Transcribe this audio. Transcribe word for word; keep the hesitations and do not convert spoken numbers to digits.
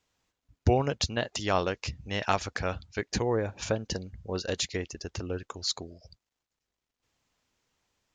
Born at Net Yallock, near Avoca, Victoria, Fenton was educated at the local school.